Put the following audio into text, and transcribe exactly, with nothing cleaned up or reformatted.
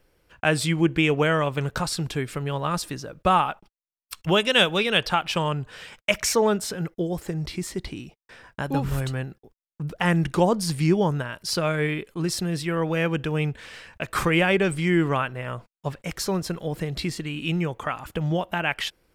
as you would be aware of and accustomed to from your last visit. But we're gonna we're gonna touch on excellence and authenticity at the Oofed. moment, and God's view on that. So, listeners, you're aware we're doing a creator view right now of excellence and authenticity in your craft and what that actually